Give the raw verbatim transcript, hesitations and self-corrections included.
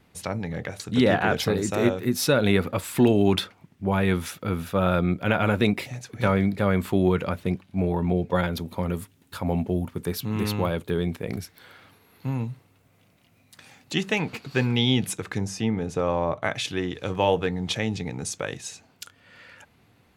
Standing, I guess. Yeah, absolutely. It, it's certainly a, a flawed way of of um, and and I think yeah, going going forward, I think more and more brands will kind of come on board with this mm. this way of doing things. Mm. Do you think the needs of consumers are actually evolving and changing in this space?